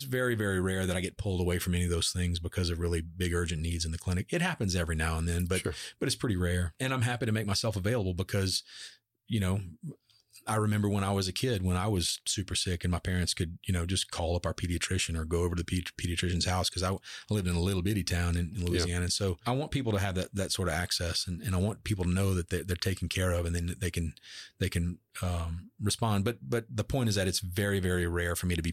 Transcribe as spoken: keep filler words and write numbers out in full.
It's very, very rare that I get pulled away from any of those things because of really big urgent needs in the clinic. It happens every now and then, but, sure. but it's pretty rare. And I'm happy to make myself available because, you know, I remember when I was a kid, when I was super sick and my parents could, you know, just call up our pediatrician or go over to the pedi- pediatrician's house. Cause I, I lived in a little bitty town in, in Louisiana. Yeah. And so I want people to have that, that sort of access. And, and I want people to know that they're, they're taken care of and then they can, they can, um, respond. But, but the point is that it's very, very rare for me to be